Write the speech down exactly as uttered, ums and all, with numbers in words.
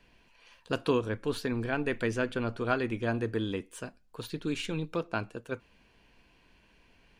La torre, posta in un grande paesaggio naturale di grande bellezza, costituisce un'importante attrazione.